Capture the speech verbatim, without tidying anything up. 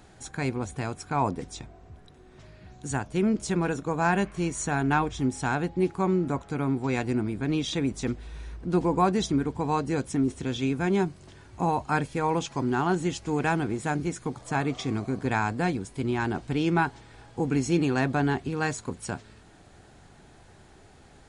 i vlasteotska odeća. Zatim ćemo razgovarati sa naučnim savjetnikom doktorom Vujadinom Ivaniševićem, dugogodišnjim rukovodiocem istraživanja o arheološkom nalazištu ranovizantijskog caričinog grada Justinijana Prima u blizini Lebana i Leskovca,